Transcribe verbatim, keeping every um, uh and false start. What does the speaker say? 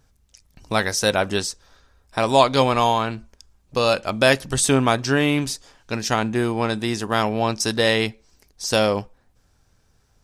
like I said, I've just had a lot going on, but I'm back to pursuing my dreams. I'm going to try and do one of these around once a day. So